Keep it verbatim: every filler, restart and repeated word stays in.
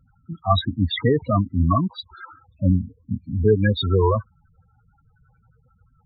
als je iets geeft aan iemand, en veel mensen zullen